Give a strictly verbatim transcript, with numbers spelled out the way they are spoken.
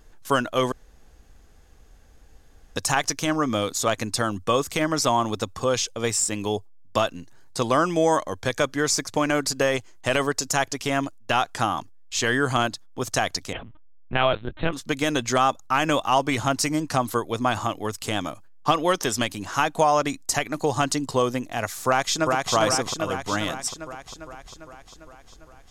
for an over the Tactacam remote so I can turn both cameras on with the push of a single button. To learn more or pick up your six point oh today, head over to Tactacam dot com. Share your hunt with Tactacam. Now, as the temps begin to drop, I know I'll be hunting in comfort with my Huntworth camo. Huntworth is making high-quality, technical hunting clothing at a fraction of the price of other brands.